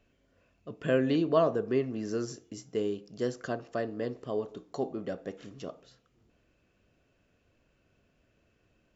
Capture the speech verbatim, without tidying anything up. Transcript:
apparently one of the main reasons is they just can't find manpower to cope with their packing jobs